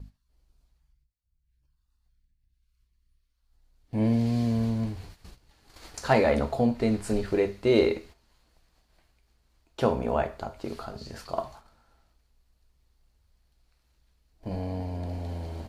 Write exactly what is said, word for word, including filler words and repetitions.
うーん、海外のコンテンツに触れて興味湧いたっていう感じですか？うーん、